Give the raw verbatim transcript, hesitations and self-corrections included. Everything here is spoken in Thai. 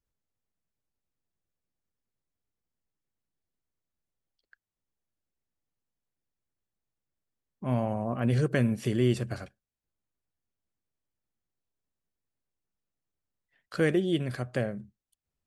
อ๋ออันนี้คือเป็นซีรีส์ใช่ไหมครับเคยได้ยินครับแต่